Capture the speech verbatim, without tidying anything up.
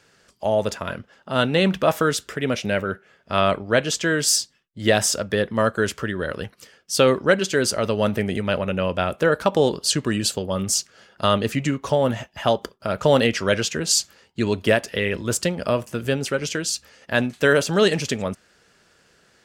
all the time. Uh, named buffers, pretty much never. Uh, registers, yes, a bit. Markers, pretty rarely. So registers are the one thing that you might want to know about. There are a couple super useful ones. Um, if you do colon help uh, colon H registers, you will get a listing of the V I M's registers, and there are some really interesting ones.